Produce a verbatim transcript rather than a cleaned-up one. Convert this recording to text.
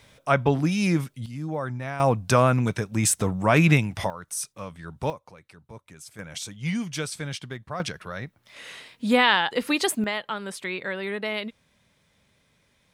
I believe you are now done with at least the writing parts of your book. Like your book is finished. So you've just finished a big project, right? Yeah. If we just met on the street earlier today,